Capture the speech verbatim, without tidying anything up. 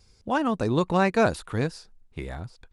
"Why don't they look like us, Chris?" he asked.